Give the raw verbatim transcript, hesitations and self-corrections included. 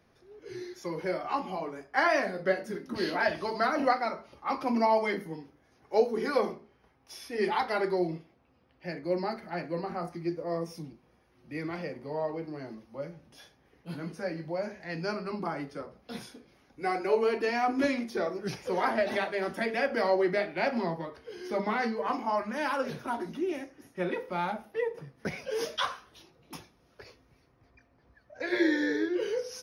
So hell, I'm hauling ass back to the crib. I had to go, man. I gotta. I'm coming all the way from over here. Shit, I gotta go. Had to go to my. I had to go to my house to get the uh, suit. Then I had to go all the way to Randall, boy. Let me tell you, boy, ain't none of them by each other. Not nowhere damn near each other. So I had to goddamn take that bill all the way back to that motherfucker. So mind you, I'm hauling now. I look at the clock again. Hell, it's five fifty.